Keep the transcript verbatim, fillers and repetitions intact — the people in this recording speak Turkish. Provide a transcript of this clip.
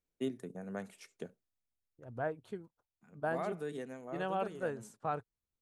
Değildi yani ben küçükken. Ya belki bence Vardı, yine yine vardı da vardı da yani fark